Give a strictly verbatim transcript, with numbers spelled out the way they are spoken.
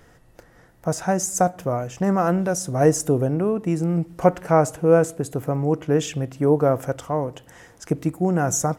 Was heißt Sattva? Ich nehme an, das weißt du. Wenn du diesen Podcast hörst, bist du vermutlich mit Yoga vertraut. Es gibt die Gunas,